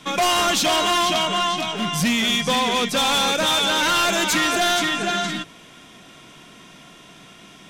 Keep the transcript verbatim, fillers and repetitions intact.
با شما زیباتر از هر چیز